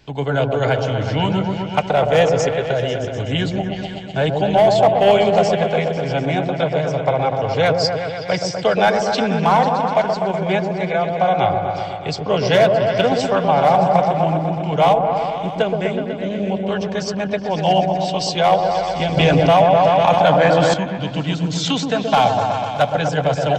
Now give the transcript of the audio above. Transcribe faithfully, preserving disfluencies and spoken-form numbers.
do governador Ratinho Júnior, através da Secretaria de Turismo, né, e com o nosso apoio da Secretaria de Planejamento, através da Paraná Projetos, vai se tornar este marco para o desenvolvimento integrado do Paraná. Esse projeto transformará um patrimônio cultural e também um motor de crescimento econômico, social e ambiental através do, do turismo sustentável, da preservação